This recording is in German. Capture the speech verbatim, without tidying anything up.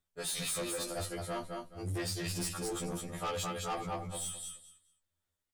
Westlich von Westafrika und westlich des großen musikalischen Stammbaums.